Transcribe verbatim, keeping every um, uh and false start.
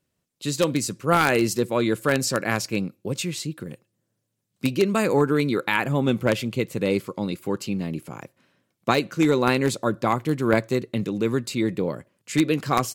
Just don't be surprised if all your friends start asking, what's your secret? Begin by ordering your at-home impression kit today for only fourteen ninety-five dollars. Bite Clear aligners are doctor-directed and delivered to your door. Treatment costs